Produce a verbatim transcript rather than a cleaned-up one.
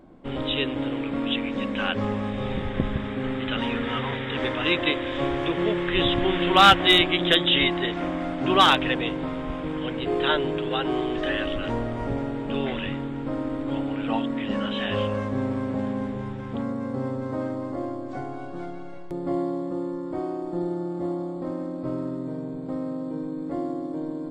Centro la musica in dettaglio italiana, notte me parete due bocche sconsolate che chiaggete, due lacrime ogni tanto vanno in terra, dure come le rocche della serra.